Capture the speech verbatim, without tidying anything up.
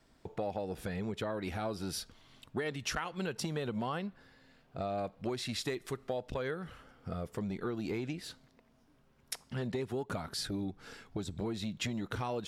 Football Hall of Fame, which already houses Randy Troutman, a teammate of mine, uh, Boise State football player uh, from the early eighties, and Dave Wilcox, who was a Boise Junior College